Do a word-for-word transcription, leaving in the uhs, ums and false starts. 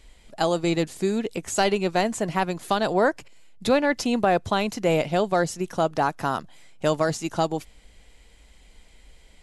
Elevated food, exciting events, and having fun at work? Join our team by applying today at hail varsity club dot com. Hail Varsity Club will